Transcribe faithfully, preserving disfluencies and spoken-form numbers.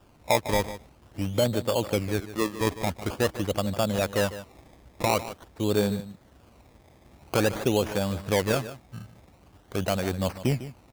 okres i będzie to okres, gdzie został w przyszłości zapamiętany jako czas, w którym polepszyło się zdrowie tej danej jednostki.